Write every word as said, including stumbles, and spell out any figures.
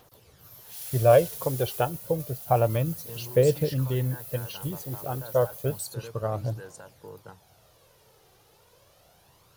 Vielleicht kommt der Standpunkt des Parlaments später in dem Entschließungsantrag selbst zur Sprache.